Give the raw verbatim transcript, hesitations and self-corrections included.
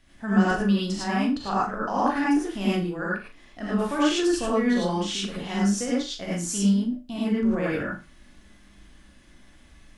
Her mother, meantime, taught her all kinds of handiwork, and before she was twelve years old, she could hemstitch and seam and embroider.